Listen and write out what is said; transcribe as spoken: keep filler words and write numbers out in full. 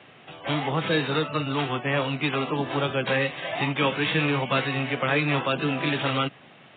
बहुत सारे जरूरतमंद लोग होते हैं, उनकी जरूरतों को पूरा करता है, जिनके ऑपरेशन नहीं हो पाते, जिनकी पढ़ाई नहीं हो पाती, उनके लिए सलमान